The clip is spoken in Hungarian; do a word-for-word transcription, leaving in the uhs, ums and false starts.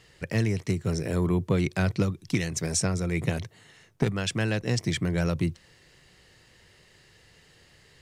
elérték az európai átlag kilencven százalékát. Több más mellett ezt is megállapít.